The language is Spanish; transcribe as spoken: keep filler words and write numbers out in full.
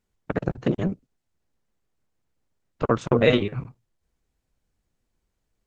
que estás teniendo, control sobre ellos.